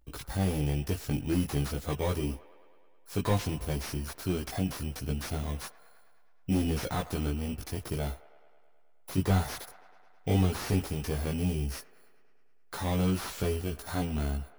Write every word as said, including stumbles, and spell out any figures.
pain in different regions of her body, forgotten places drew attention to themselves, Nina's abdomen in particular. She gasped, almost sinking to her knees. Carlo's favourite hangman